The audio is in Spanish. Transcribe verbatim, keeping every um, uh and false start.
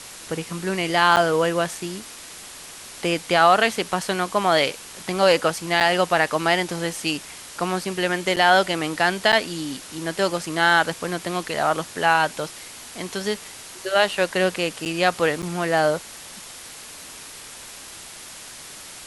por ejemplo un helado o algo así, te, te ahorra ese paso, no como de tengo que cocinar algo para comer, entonces sí, como simplemente helado que me encanta y, y no tengo que cocinar, después no tengo que lavar los platos. Entonces, sin duda yo creo que, que iría por el mismo lado.